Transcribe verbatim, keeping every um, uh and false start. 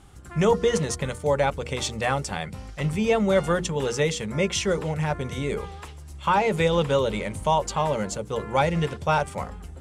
No business can afford application downtime, and VMware Virtualization makes sure it won't happen to you. High availability and fault tolerance are built right into the platform.